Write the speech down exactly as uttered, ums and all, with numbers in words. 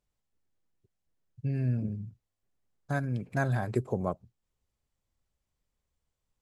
อืมนั่นนั่นแหละที่ผมแบบ